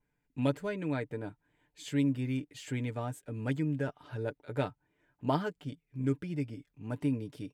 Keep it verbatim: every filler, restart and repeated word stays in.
ꯃꯊ꯭ꯋꯥꯏ ꯅꯨꯉꯥꯏꯇꯅ ꯁ꯭ꯔꯤꯡꯒꯦꯔꯤ ꯁ꯭ꯔꯤꯅꯤꯋꯥꯁ ꯃꯌꯨꯝꯗ ꯍꯜꯂꯛꯑꯒ ꯃꯍꯥꯛꯀꯤ ꯅꯨꯄꯤꯗꯒꯤ ꯃꯇꯦꯡ ꯅꯤꯈꯤ꯫